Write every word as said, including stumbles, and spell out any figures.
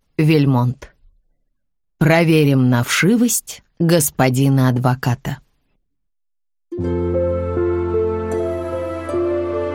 Вельмонт. Проверим на вшивость господина адвоката.